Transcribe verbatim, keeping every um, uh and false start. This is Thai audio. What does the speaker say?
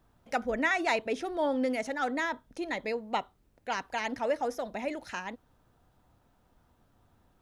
กับหัวหน้าใหญ่ไปชั่วโมงนึงเนี่ยฉันเอาหน้าที่ไหนไปแบบกราบกรานเขาให้เขาส่งไปให้ลูกค้า